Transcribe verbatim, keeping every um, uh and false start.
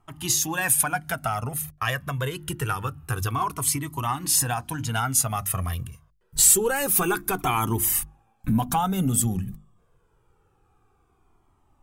की सूरह फलक का तारुफ, आयत नंबर एक की तिलावत, तर्जमा और तफसीर कुरान सिरातुल जनान समात फरमाएंगे। सूरह फलक का तारुफ, मकाम नुज़ूल।